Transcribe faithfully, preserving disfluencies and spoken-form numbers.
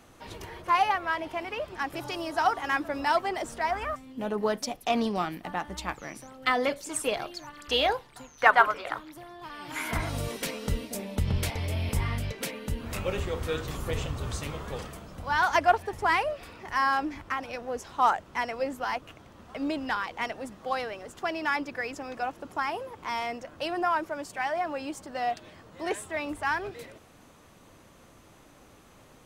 Hey, I'm Marnie Kennedy. I'm fifteen years old and I'm from Melbourne, Australia. Not a word to anyone about the chat room. Our lips are sealed. Deal? Double deal. What is your first impressions of Singapore? Well, I got off the plane um, and it was hot and it was like midnight and it was boiling. It was twenty-nine degrees when we got off the plane, and even though I'm from Australia and we're used to the blistering sun,